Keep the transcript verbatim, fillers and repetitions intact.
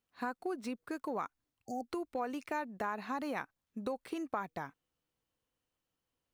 ᱦᱟᱠᱩ ᱡᱤᱵᱠᱟᱹ ᱠᱚᱣᱟᱜ ᱟᱹᱛᱩ ᱯᱚᱞᱤᱠᱟᱴ ᱫᱟᱨᱦᱟ ᱨᱮᱭᱟᱜ ᱫᱚᱠᱷᱤᱱ ᱯᱟᱦᱴᱟ ᱾